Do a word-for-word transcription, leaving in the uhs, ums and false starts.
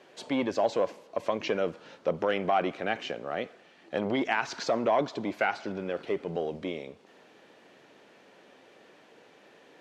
Speed is also a, a function of the brain-body connection, right? And we ask some dogs to be faster than they're capable of being.